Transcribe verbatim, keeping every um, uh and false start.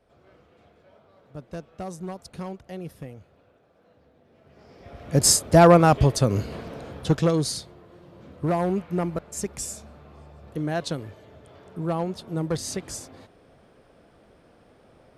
But that does not count anything. It's Darren Appleton to close round number six. Imagine, round number six.